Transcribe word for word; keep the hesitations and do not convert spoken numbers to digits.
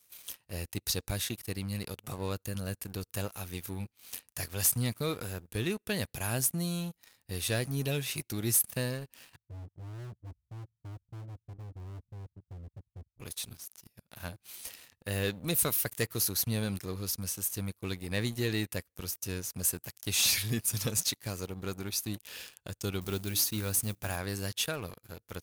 ty přepaši, který měli odbavovat ten let do Tel Avivu, tak vlastně jako byli úplně prázdný, žádní další turisté. Společnosti. Aha. My fakt jako s úsměvem, dlouho jsme se s těmi kolegy neviděli, tak prostě jsme se tak těšili, co nás čeká za dobrodružství. A to dobrodružství vlastně právě začalo,